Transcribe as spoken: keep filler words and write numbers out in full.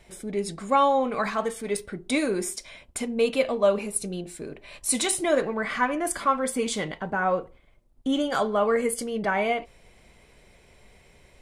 food is grown or how the food is produced to make it a low histamine food. So just know that when we're having this conversation about eating a lower histamine diet,